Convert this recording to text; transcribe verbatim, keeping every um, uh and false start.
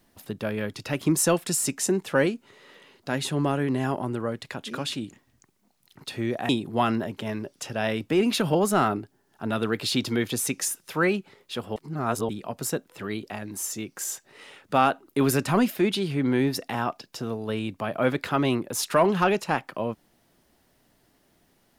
off the doyo to take himself to six and three. Daisho Maru now on the road to Kachikoshi. Two and one again today, beating Shahozan. Another Rikishi to move to six three. Shahozan the opposite, three and six. But it was Atami Fuji who moves out to the lead by overcoming a strong hug attack of